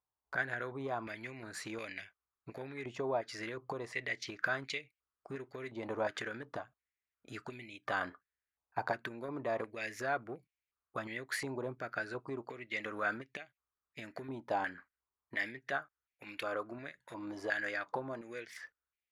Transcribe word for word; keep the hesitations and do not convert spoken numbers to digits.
kandi hariho obu yamanya omunsi yoona. Nk'omwiruki owakizire kukoresa edakiika nkye kwiruka orugyendo rwa kilomita ikumi n'itaano. Akatunga omudaari gwa zaabu gwanyoire kusingura empaka z'okwiruka orugyendo rwa mita enkumi itaano na mita omutwaro gumwe omu mizaano ya Commonwealth.